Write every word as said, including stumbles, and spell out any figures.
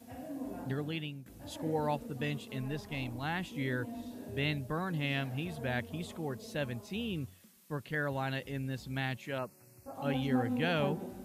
their leading scorer off the bench in this game last year, Ben Burnham. He's back. He scored seventeen for Carolina in this matchup a year ago.